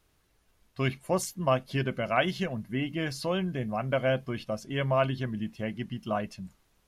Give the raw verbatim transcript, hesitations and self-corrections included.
Durch Pfosten markierte Bereiche und Wege sollen den Wanderer durch das ehemalige Militärgebiet leiten.